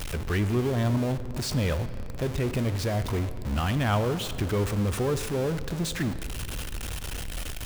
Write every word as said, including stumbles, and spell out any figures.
The brave little animal, the snail, had taken exactly nine hours to go from the fourth floor to the street.